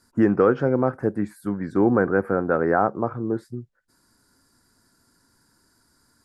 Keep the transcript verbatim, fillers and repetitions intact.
Hier in Deutschland gemacht, hätte ich sowieso mein Referendariat machen müssen.